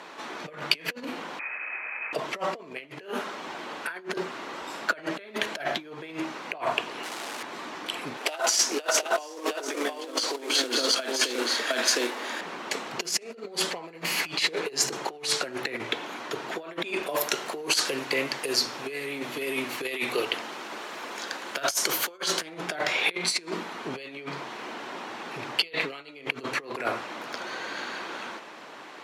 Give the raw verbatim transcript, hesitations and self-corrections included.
But given a proper mentor and the content that you're being taught, that's that's the power that's the power of courses. I'd say I'd say the single most prominent feature is the course content. The quality of the course content is very very very good. That's the first thing that hits you when you get running into the program.